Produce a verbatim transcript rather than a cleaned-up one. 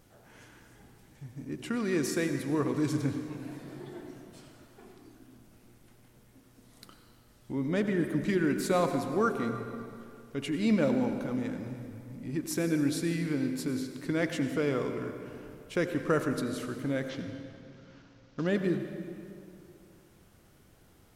It truly is Satan's world, isn't it? Well, maybe your computer itself is working, but your email won't come in. You hit send and receive, and it says connection failed, or check your preferences for connection. Or maybe